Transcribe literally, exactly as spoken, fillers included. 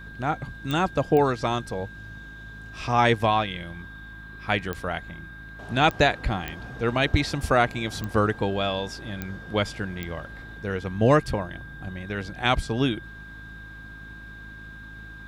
Not not the horizontal, high volume hydrofracking. Not that kind. There might be some fracking of some vertical wells in western New York. There is a moratorium. I mean, there's an absolute